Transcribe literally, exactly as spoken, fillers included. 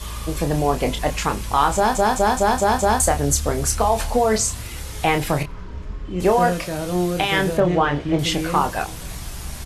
for the mortgage at Trump Plaza, Seven Springs Golf Course, and for York, and the one in Chicago.